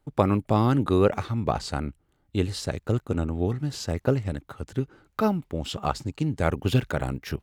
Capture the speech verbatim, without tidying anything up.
پنن پان غیر اہم باسان ییٚلہ سایکل کٕنن وول مےٚ سایکل ہینہٕ خٲطرٕ کم پونٛسہٕ آسنہٕ کنۍ درگٗزر کران چھ۔